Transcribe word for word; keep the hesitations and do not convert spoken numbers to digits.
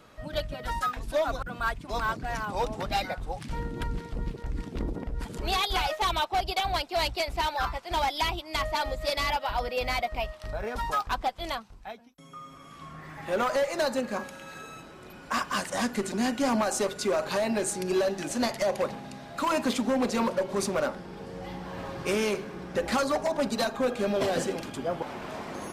mu da ke da sami suka bar makin magaya to da da to ni Allah ya sa ma ko gidan wanke wanken samu a Katsina wallahi ina samu sai na raba aure na da kai bare ko a Katsina hello eh ina jin ka a'a tsaya ka ji na ga ma safe cewa kayan nan sun yi landing suna airport kawai ka shigo mu je mu dauko su mana eh da ka zo kofar gida kawai kai mun waya sai in fito